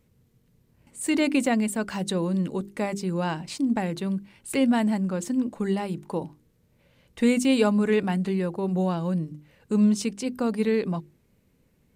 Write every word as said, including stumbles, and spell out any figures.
쓰레기장에서 가져온 옷가지와 신발 중 쓸만한 것은 골라 입고 돼지 여물을 만들려고 모아온 음식 찌꺼기를 먹고